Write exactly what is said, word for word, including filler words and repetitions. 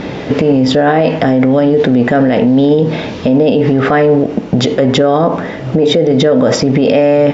The thing is right, I don't want you to become like me. And then if you find a job, make sure the job got C P F,